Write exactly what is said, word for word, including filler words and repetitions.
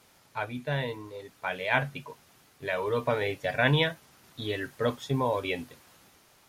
Habita en el paleártico: la Europa mediterránea y el Próximo Oriente.